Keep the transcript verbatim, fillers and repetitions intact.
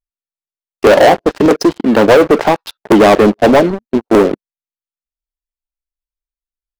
Der Ort befindet sich in der Woiwodschaft Pojaden-Pommern in Polen.